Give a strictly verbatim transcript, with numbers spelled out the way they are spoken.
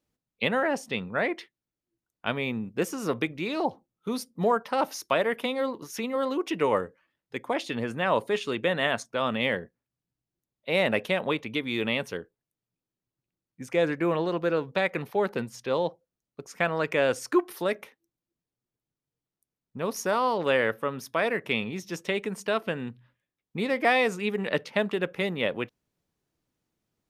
Interesting, right? I mean, this is a big deal. Who's more tough, Spider King or Senior Luchador? The question has now officially been asked on air. And I can't wait to give you an answer. These guys are doing a little bit of back and forth and still. Looks kind of like a scoop flick. No sell there from Spider King. He's just taking stuff and neither guy has even attempted a pin yet, which